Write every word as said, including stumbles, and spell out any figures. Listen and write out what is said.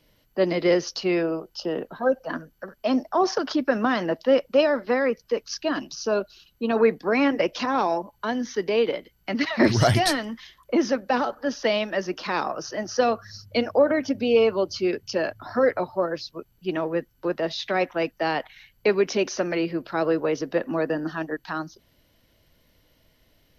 than it is to to hurt them. And also keep in mind that they, they are very thick-skinned. So, you know, we brand a cow unsedated, and their right. skin is about the same as a cow's. And so in order to be able to to hurt a horse, you know, with, with a strike like that, it would take somebody who probably weighs a bit more than one hundred pounds